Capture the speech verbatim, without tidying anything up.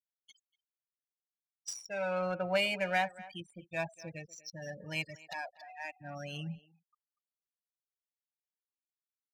So the way the recipe suggested is to lay this out diagonally.